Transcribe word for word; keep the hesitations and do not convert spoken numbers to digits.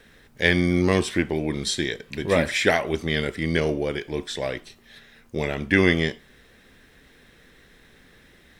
And most people wouldn't see it. But right. You've shot with me enough, you know what it looks like when I'm doing it.